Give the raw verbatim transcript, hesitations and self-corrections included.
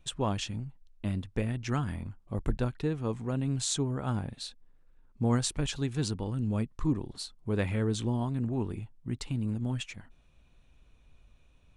washing, and bad drying are productive of running sore eyes, more especially visible in white poodles, where the hair is long and woolly, retaining the moisture.